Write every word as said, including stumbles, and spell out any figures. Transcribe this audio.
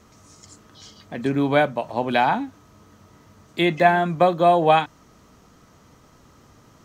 အတူတူပဲပေါ့ဟုတ်လားဣတံဘဂဝါ